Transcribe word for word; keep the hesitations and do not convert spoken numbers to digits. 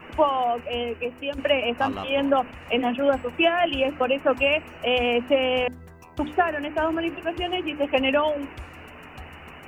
Eh, que siempre están pidiendo en ayuda social, y es por eso que eh, se usaron estas dos manifestaciones y se generó un